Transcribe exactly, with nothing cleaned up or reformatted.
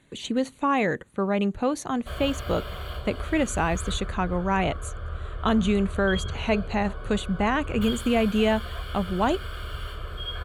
She was fired for writing posts on Facebook that criticized the Chicago riots. On June first, Hedgepeth pushed back against the idea of white